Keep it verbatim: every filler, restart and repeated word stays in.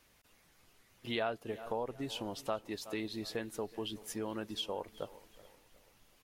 Gli altri accordi sono stati estesi senza opposizione di sorta.